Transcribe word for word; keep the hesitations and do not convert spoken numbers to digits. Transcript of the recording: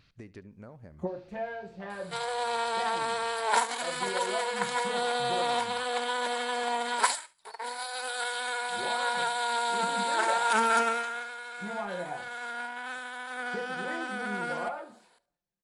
They didn't know him. Cortez had of the eleven ships. You might ask. His reason was